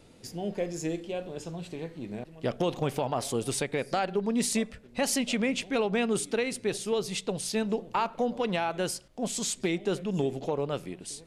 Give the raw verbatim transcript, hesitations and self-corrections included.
Isso não quer dizer que a doença não esteja aqui, né? De acordo com informações do secretário do município, recentemente pelo menos três pessoas estão sendo acompanhadas com suspeitas do novo coronavírus.